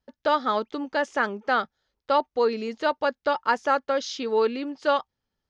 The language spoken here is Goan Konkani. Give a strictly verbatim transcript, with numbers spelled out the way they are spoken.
पत्तो हांव तुमकां सांगतां तो पयलींचो पत्तो आसा तो शिवोलीमचो